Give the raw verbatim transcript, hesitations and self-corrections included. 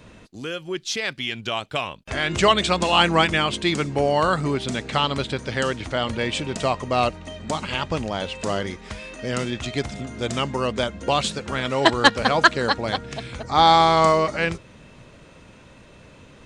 live with champion dot com. And joining us on the line right now, Stephen Moore, who is an economist at the Heritage Foundation, to talk about what happened last Friday. You know, did you get the, the number of that bus that ran over the health care plan? Uh, and